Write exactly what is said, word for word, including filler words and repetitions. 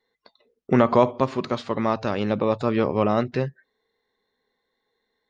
Una coppa fu trasformata in laboratorio volante.